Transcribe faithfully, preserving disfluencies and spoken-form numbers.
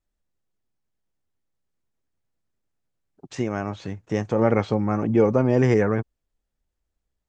Sí, mano, sí, tienes toda la razón, mano. Yo también elegiría lo mismo.